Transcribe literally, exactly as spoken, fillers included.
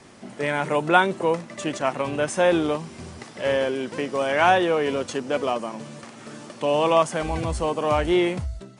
Tiene arroz blanco, chicharrón de cerdo, el pico de gallo y los chips de plátano. Todo lo hacemos nosotros aquí.